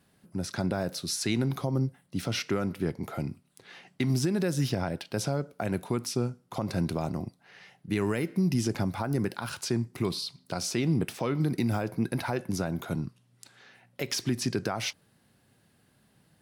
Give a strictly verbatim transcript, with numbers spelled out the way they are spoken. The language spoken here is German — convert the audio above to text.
Und es kann daher zu Szenen kommen, die verstörend wirken können. Im Sinne der Sicherheit deshalb eine kurze Content-Warnung. Wir raten diese Kampagne mit achtzehn plus, da Szenen mit folgenden Inhalten enthalten sein können. Explizite Darstellung